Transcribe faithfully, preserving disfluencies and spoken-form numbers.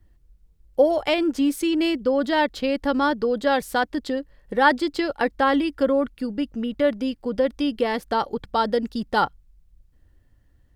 ओऐन्नजीसी ने दो ज्हार छे थमां दो ज्हार सत्त च राज्य च अठताली करोड़ क्यूबिक मीटर दी कुदरती गैस दा उत्पादन कीता।